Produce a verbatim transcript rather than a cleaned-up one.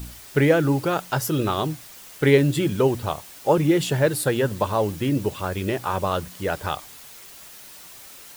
प्रियालू का असल नाम प्रियंजी लो था और ये शहर सैयद बहाउद्दीन बुखारी ने आबाद किया था।